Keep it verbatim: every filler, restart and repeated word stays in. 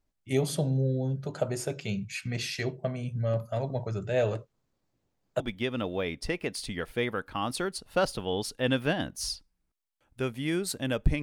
Eu sou muito cabeça quente. Mexeu com a minha irmã, fala alguma coisa dela. Will be giving away tickets to your favorite concerts, festivals, and events. The views and opinions